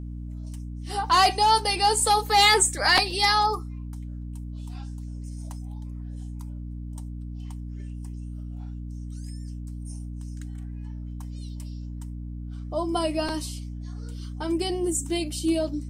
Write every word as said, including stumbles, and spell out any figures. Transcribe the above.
I know, they go so fast, right, yo? Oh my gosh. I'm getting this big shield.